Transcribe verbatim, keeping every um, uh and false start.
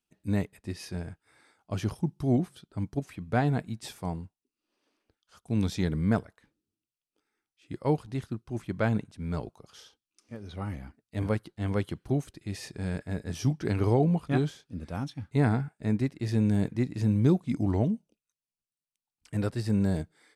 nee, het is, uh, als je goed proeft, dan proef je bijna iets van gecondenseerde melk. Als je je ogen dicht doet, proef je bijna iets melkigs. Ja, dat is waar, ja. En, ja. Wat, je, en wat je proeft is uh, uh, zoet en romig ja, dus. Inderdaad, ja. Ja, en dit is een, uh, dit is een milky oolong. En dat is een, uh,